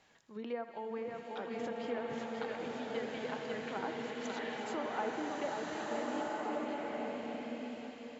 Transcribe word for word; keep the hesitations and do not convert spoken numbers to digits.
William always uh, disappears immediately after class. So I think that's very